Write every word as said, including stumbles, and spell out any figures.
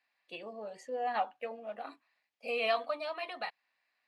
Kiểu hồi xưa học chung đồ đó. Thì ông có nhớ mấy đứa bạn